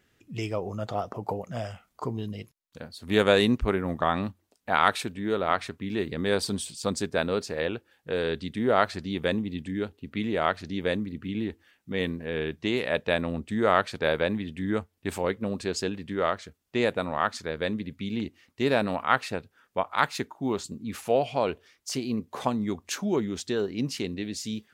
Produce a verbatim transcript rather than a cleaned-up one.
ligger underdrejet på grund af covid nitten. Ja, så vi har været inde på det nogle gange. Er aktier dyre eller aktier billige? Jamen, jeg synes sådan set, der er noget til alle. De dyre aktier, de er vanvittigt dyre. De billige aktier, de er vanvittigt billige. Men det, at der er nogle dyre aktier, der er vanvittigt dyre, det får ikke nogen til at sælge de dyre aktier. Det, at der er nogle aktier, der er vanvittigt billige, det, at der er nogle aktier, hvor aktiekursen i forhold til en konjunkturjusteret indtjening, det vil sige,